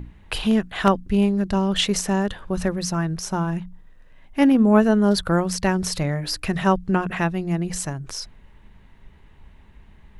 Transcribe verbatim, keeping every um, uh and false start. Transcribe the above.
"Can't help being a doll," she said, with a resigned sigh, "any more than those girls downstairs can help not having any sense."